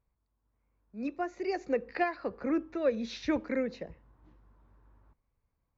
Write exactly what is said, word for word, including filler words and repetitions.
непосредственно каха крутой еще круче